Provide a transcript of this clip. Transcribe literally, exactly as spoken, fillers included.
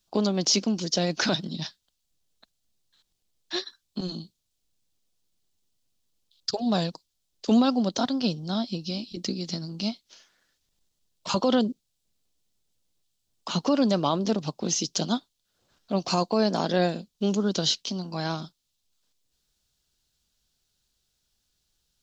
갖고 나면 지금 부자일 거 아니야. 응. 돈 말고, 돈 말고 뭐 다른 게 있나? 이게 이득이 되는 게? 과거를, 과거를 내 마음대로 바꿀 수 있잖아? 그럼 과거의 나를 공부를 더 시키는 거야.